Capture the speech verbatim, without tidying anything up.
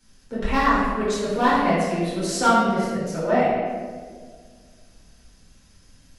The path which the Flatheads used was some distance away.